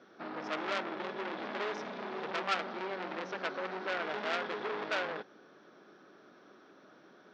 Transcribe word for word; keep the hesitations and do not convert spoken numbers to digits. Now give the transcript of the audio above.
Les saluda Miguel veintitrés, estamos aquí en la Iglesia Católica de la ciudad de Utah.